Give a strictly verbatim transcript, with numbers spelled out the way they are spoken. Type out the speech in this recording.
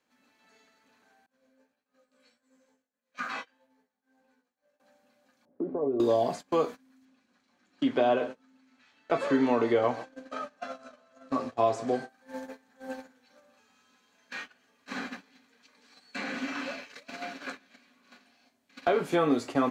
We probably lost, but keep at it. Got three more to go. Not impossible. I have a feeling those count